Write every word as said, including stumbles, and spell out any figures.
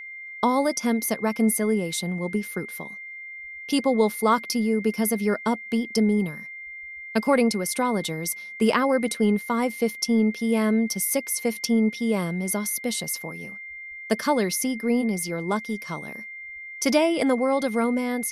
All attempts at reconciliation will be fruitful. People will flock to you because of your upbeat demeanor. According to astrologers, the hour between five fifteen p m to six fifteen p m is auspicious for you. The color sea green is your lucky color. Today, in the world of romance,